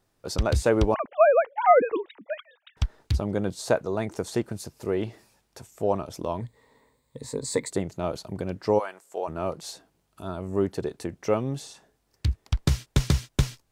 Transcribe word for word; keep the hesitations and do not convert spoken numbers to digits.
And let's say we want, so I'm going to set the length of sequencer three to four notes long. It's at sixteenth notes. I'm going to draw in four notes. I've routed it to drums.